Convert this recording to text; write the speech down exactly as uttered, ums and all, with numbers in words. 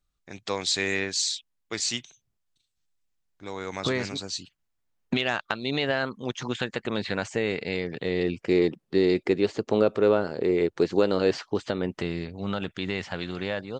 Entonces, pues sí, lo veo más o Pues menos así. mira, a mí me da mucho gusto ahorita que mencionaste el, el que, de que Dios te ponga a prueba, eh, pues bueno, es justamente uno le pide sabiduría a Dios.